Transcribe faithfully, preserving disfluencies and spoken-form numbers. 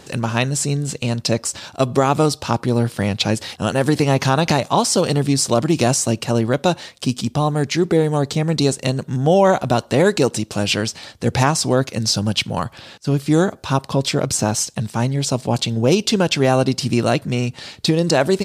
and behind-the-scenes antics of Bravo's popular franchise. And on Everything Iconic, I also interview celebrity guests like Kelly Ripa, Keke Palmer, Drew Barrymore, Cameron Diaz, and more about their guilty pleasures, their past work, and so much more. So if you're pop culture obsessed and find yourself watching way too much reality T V like me, tune into Everything